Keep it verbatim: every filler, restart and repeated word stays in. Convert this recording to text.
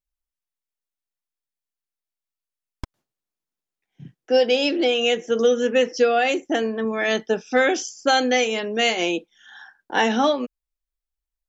Good evening, it's Elizabeth Joyce, and we're at the first Sunday in May. I hope